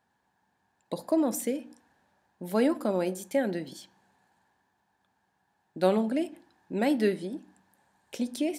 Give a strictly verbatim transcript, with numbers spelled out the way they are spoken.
Pour commencer, voyons comment éditer un devis. Dans l'onglet My devis, cliquez